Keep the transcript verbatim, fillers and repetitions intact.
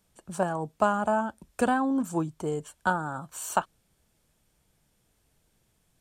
fel bara, grawnfwydydd a thapo.